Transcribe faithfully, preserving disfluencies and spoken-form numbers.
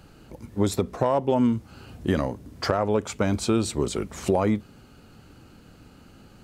Was the problem, you know, travel expenses? Was it flight?